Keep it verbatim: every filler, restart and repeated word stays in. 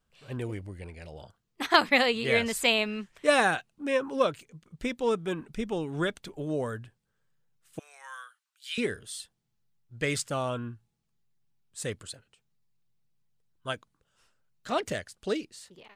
I knew we were going to get along. Oh, really? You're yes. in the same... Yeah. Man, look, people have been... People ripped Ward for years based on save percentage. Like, context, please. Yeah.